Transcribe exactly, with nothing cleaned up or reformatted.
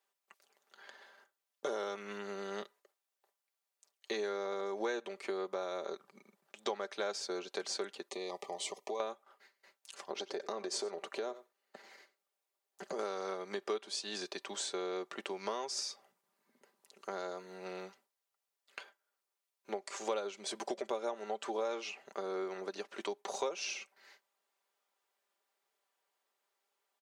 Euh, et euh, ouais, donc euh, bah, dans ma classe, j'étais le seul qui était un peu en surpoids. Enfin, j'étais un des seuls en tout cas. Euh, mes potes aussi, ils étaient tous euh, plutôt minces. Euh, donc voilà, je me suis beaucoup comparé à mon entourage, euh, on va dire plutôt proche.